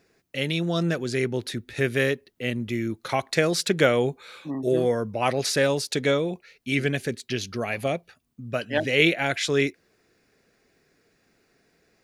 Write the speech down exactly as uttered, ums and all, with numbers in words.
anyone that was able to pivot and do cocktails to go mm-hmm. or bottle sales to go, even if it's just drive up, but yeah. they actually